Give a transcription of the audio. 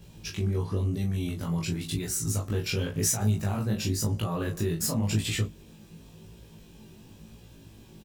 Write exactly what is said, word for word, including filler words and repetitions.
Takimi ochronnymi, tam oczywiście jest zaplecze sanitarne, czyli są toalety, są oczywiście środki